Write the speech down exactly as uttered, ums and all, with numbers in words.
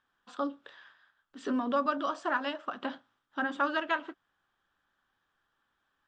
حصل، بس الموضوع برضه أثّر عليَّ في وقتها، فأنا مش عاوزة أرجع لفك